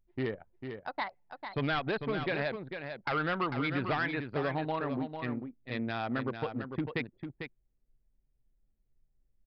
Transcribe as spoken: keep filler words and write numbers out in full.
Yeah, yeah. Okay, okay. So now this so one's going to have, have, I remember I we remember designed we this for the homeowner, for the homeowner and, we, and, and uh, remember and, uh, putting remember the two-pick two-pick